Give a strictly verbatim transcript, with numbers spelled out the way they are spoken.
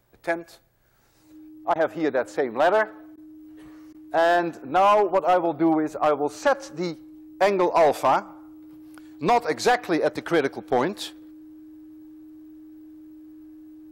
attempt. I have here that same ladder. And now what I will do is I will set the angle alpha, not exactly at the critical point,